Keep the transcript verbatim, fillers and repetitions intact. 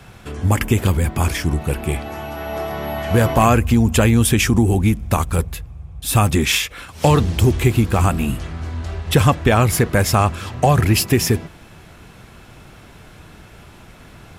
मटके का व्यापार शुरू करके। व्यापार की ऊंचाइयों से शुरू होगी ताकत, साजिश और धोखे की कहानी, जहां प्यार से पैसा और रिश्ते से